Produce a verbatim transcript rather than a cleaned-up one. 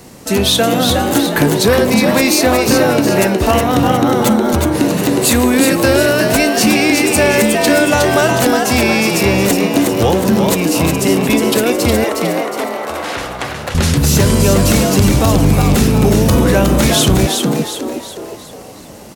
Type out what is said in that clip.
街上看着你微笑的脸庞，九月的天气，在这浪漫的季节，我们一起肩并着肩，想要紧紧抱你，不让你睡。